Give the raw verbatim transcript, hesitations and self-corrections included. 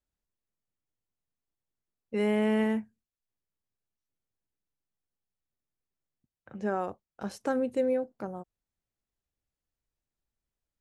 ええー、じゃあ、明日見てみようかな。